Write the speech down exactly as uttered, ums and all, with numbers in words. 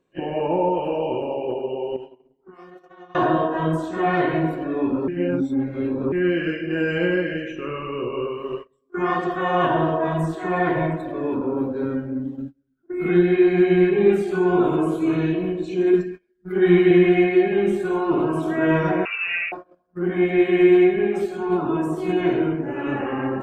Oh, and strength to his indignation. Grant help and strength to them. Christus vincit, Christus rex, Christus semper,